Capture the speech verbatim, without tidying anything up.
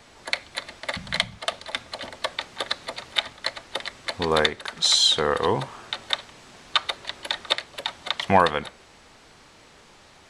like so. It's more of an